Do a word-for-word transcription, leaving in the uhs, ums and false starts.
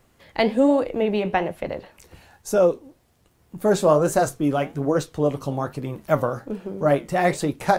And who maybe benefited? So, first of all, this has to be like the worst political marketing ever, mm-hmm. right? To actually cut